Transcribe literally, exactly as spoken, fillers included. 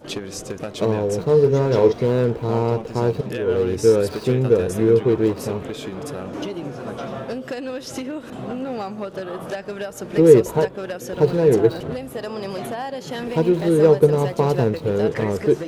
呃，我上次跟他聊天，他他有了一个新的约会对象。对他，他现在有一个，他就是要跟他发展成啊、呃，对